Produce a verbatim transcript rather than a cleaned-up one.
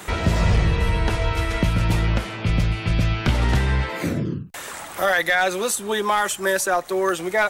Alright guys, well, this is William Myers from Mess Outdoors, and we got